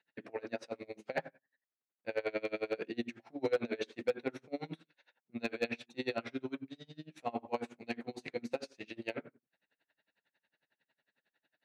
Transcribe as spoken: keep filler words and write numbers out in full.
c'était pour l'anniversaire de mon frère. Euh, et du coup, ouais, on avait acheté Battlefront, on avait acheté un jeu de rugby, enfin bref, on a commencé comme ça, c'était génial.